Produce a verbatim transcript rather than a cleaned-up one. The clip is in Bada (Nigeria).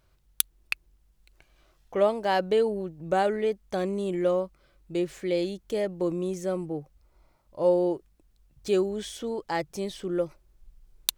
Klɔ́ŋga béwu báwléé tán nílɔ́ beflɛ́ yíkɛ́ bomízɛ́mbó, ɔ́ɔ tewúsú atínsú lɔ.